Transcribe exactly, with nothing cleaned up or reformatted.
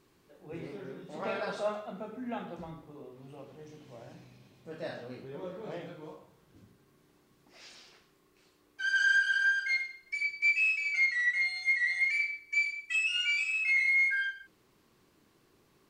Oui, je dirais ça un peu plus lentement que vous autres, je crois. Hein. Peut-être, oui. Oui, oui, oui. D'accord.